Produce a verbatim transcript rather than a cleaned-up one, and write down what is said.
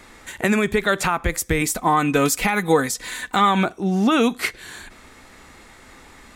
And then we pick our topics based on those categories. Um, Luke...